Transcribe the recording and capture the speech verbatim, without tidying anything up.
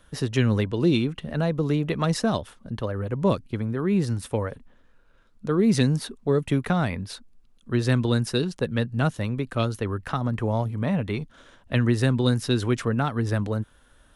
This is generally believed, and I believed it myself until I read a book giving the reasons for it. The reasons were of two kinds: resemblances that meant nothing because they were common to all humanity, and resemblances which were not resemblant.